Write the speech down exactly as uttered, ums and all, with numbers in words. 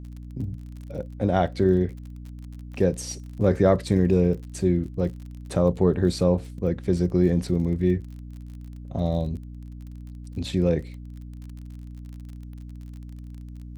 an actor gets like the opportunity to, to like teleport herself like physically into a movie, um and she like